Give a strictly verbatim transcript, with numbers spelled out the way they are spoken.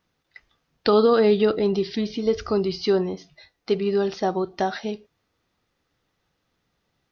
Todo ello en difíciles condiciones, debido al sabotaje.